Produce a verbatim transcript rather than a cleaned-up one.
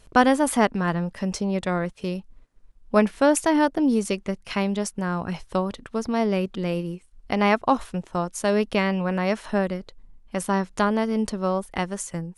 But as I said, madam, continued Dorothy, when first I heard the music that came just now, I thought it was my late lady, and I have often thought so again when I have heard it, as I have done at intervals ever since.